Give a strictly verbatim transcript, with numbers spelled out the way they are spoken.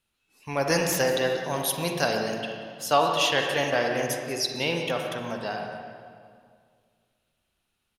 Madan settled on Smith Island, South Shetland Islands is named after Madan.